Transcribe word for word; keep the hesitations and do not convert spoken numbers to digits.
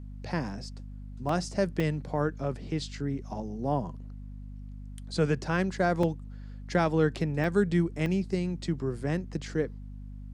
past must have been part of history all along. So the time travel traveler can never do anything to prevent the trip